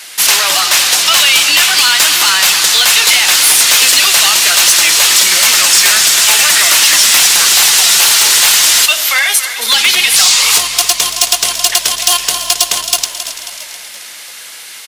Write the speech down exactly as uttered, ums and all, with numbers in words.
Throw up. Oh wait, never mind, I'm fine. Let's go dance. This new vodka just tastes like tomato syrup. Oh my god, this is the worst. But first, let me take a selfie.